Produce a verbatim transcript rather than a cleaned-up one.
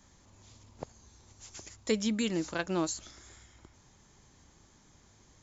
ты дебильный прогноз